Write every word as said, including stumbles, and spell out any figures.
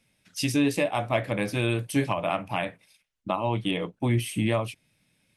其实现在安排可能是最好的安排，然后也不需要去